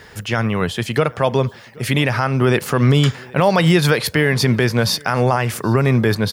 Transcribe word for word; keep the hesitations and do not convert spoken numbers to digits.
of January. So if you've got a problem, if you need a hand with it from me and all my years of experience in business and life running business,